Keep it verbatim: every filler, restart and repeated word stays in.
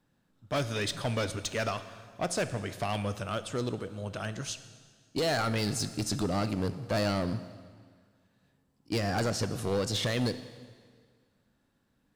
both of these combos were together, I'd say probably Farnworth and Oates were a little bit more dangerous. Yeah, I mean, it's a, it's a good argument. They, um, yeah, as I said before, it's a shame that